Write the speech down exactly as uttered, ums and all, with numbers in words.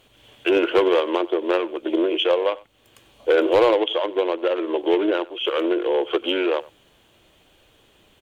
in xogda maanta meel wadimo insha Allah een horana ugu socon doona daar ilmagoobiyaha ku soconay oo fadhiyada